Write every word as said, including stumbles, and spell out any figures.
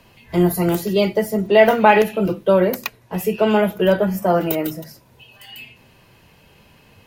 En los años siguientes se emplearon varios conductores, así como los pilotos estadounidenses.